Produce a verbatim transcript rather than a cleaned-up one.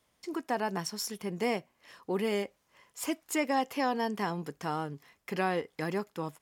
친구 따라 나섰을 텐데 올해 셋째가 태어난 다음부턴 그럴 여력도 없고